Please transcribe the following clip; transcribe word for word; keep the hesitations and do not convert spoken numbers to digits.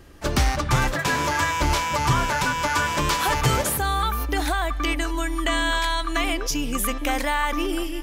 चीज करारी